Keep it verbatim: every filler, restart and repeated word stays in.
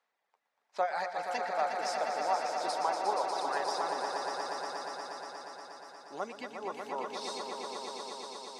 So I, I think about this stuff a lot. It's just my world. It's my assignment. Let me give you a verse.